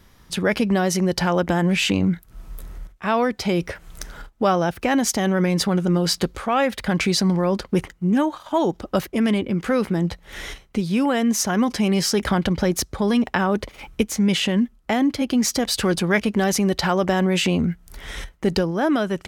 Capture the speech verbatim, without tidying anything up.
to recognizing the Taliban regime. Our take: while Afghanistan remains one of the most deprived countries in the world with no hope of imminent improvement, the U N simultaneously contemplates pulling out its mission and taking steps towards recognizing the Taliban regime. The dilemma that